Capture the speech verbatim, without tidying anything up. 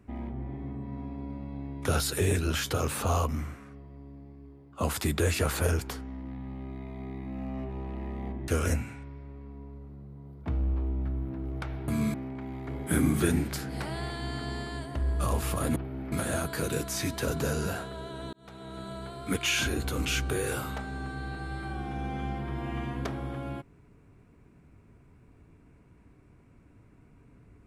das Edelstahlfarben auf die Dächer fällt. Gewinn. Im, im Wind auf einem Erker der Zitadelle mit Schild und Speer.